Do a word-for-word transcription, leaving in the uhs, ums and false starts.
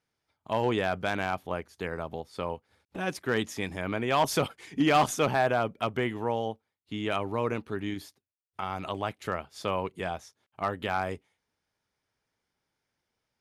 Oh yeah, Ben Affleck's Daredevil. So that's great seeing him. And he also he also had a, a big role. He uh, wrote and produced on Elektra. So yes, our guy.